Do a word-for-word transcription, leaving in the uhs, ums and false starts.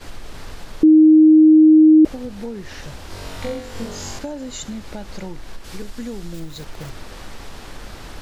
Больше. Сказочный патруль. Люблю музыку.